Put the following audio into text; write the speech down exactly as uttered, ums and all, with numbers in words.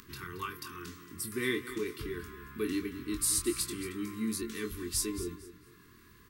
entire lifetime. It's very quick here, but it, it sticks to you and you use it every single